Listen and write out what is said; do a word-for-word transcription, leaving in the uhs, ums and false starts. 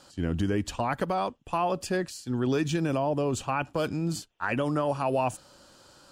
You know, do they talk about politics and religion and all those hot buttons? I don't know how often